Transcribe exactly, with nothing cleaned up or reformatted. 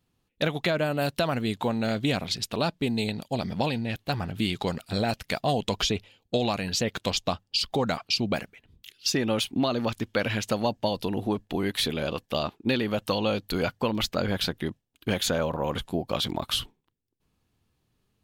Ja kun käydään tämän viikon vierasista läpi, niin olemme valinneet tämän viikon lätkäautoksi Olarin sektosta Škoda Superbin. Siinä olisi maalivahtiperheestä vapautunut huippuyksilö ja tota, nelivetoa löytyy ja kolmesataayhdeksänkymmentäyhdeksän euroa olisi kuukausimaksu.